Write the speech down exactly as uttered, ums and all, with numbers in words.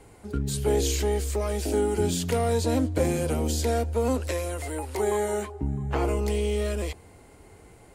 Space tree flying through the skies and battles happen everywhere. I don't need any